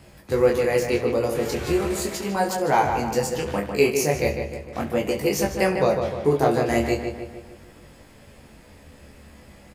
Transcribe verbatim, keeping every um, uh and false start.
The Voyager is capable of reaching zero to sixty miles per hour in just two point eight seconds on twenty-third September two thousand nineteen.